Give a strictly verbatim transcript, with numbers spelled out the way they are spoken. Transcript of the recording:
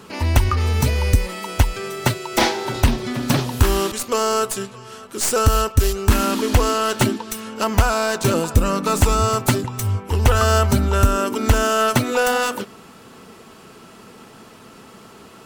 Be smarting, cause something got me watching. I might just drunk or something. When I'm in love, in love, in love.